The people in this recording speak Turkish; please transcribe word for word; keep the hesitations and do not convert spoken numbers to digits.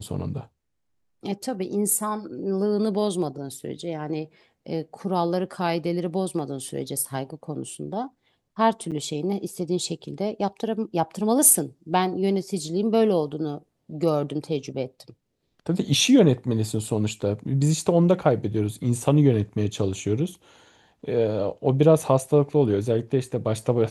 sonunda. E tabii insanlığını bozmadığın sürece yani e, kuralları, kaideleri bozmadığın sürece saygı konusunda her türlü şeyini istediğin şekilde yaptırım, yaptırmalısın. Ben yöneticiliğin böyle olduğunu gördüm, tecrübe ettim. Tabii işi yönetmelisin sonuçta. Biz işte onda kaybediyoruz. İnsanı yönetmeye çalışıyoruz. Ee, o biraz hastalıklı oluyor. Özellikle işte başta